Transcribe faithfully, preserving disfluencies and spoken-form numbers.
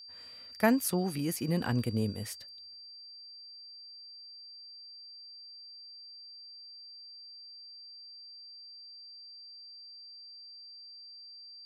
Ganz so, wie es ihnen angenehm ist.